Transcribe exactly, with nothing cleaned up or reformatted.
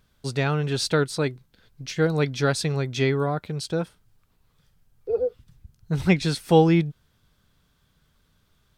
down and just starts like, dr- like dressing like J-Rock and stuff, and like just fully.